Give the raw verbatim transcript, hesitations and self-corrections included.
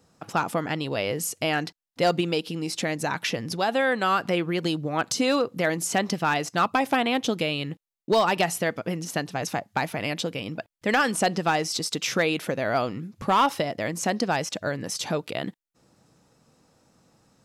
platform anyways, and they'll be making these transactions. Whether or not they really want to, they're incentivized not by financial gain. Well, I guess they're incentivized fi- by financial gain, but they're not incentivized just to trade for their own profit. They're incentivized to earn this token.